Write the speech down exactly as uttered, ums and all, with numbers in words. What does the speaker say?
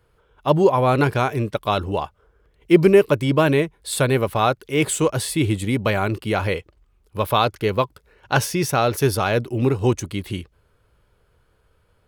ابو عوانہ کا انتقال ہوا ابن قتیبہ نے سنِ وفات ایک سو اسی ہجری بیان کیا ہے وفات کے وقت اسی سال سے زائد عمر ہو چکی تھی.